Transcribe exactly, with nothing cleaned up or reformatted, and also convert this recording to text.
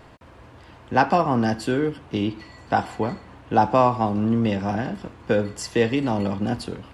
L'apport en nature et, parfois, l'apport en numéraire peuvent différer dans leur nature.